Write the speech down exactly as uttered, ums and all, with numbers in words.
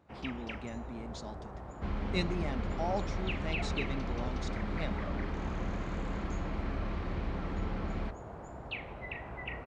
He will again be exalted. In the end, all true thanksgiving belongs to Him.